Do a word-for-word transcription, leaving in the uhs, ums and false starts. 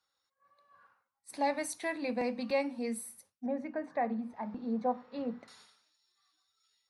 Sylvester Levay began his musical studies at the age of eight.